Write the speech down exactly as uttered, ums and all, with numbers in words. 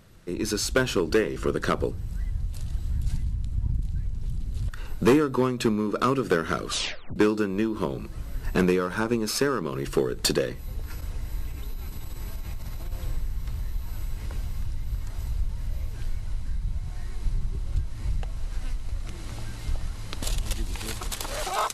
is a special day for the couple. They are going to move out of their house, build a new home, and they are having a ceremony for it today.